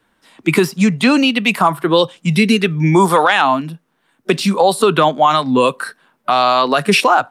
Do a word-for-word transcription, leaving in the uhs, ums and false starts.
Because you do need to be comfortable. You do need to move around, but you also don't want to look uh, like a schlep.